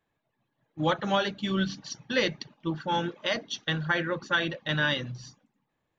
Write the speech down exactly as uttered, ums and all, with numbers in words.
Water molecules split to form H and hydroxide anions.